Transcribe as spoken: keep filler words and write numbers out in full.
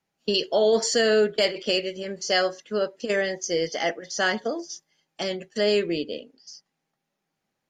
He also dedicated himself to appearances at recitals and play readings.